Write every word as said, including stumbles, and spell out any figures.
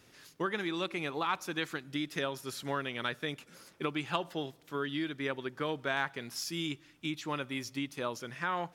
We're going to be looking at lots of different details this morning, and I think it'll be helpful for you to be able to go back and see each one of these details and how